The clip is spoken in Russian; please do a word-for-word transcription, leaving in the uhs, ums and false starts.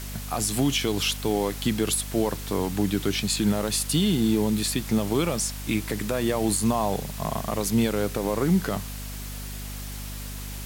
озвучил, что киберспорт будет очень сильно расти, и он действительно вырос. И когда я узнал размеры этого рынка,